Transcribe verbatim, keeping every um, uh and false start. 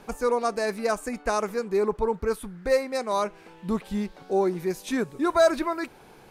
Barcelona deve aceitar vendê-lo por um preço bem menor do que o investido. E o Bayern de Munique